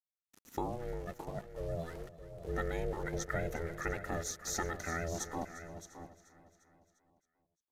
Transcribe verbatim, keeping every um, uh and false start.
Following the court ruling, the name on his grave in Critica's cemetery was put.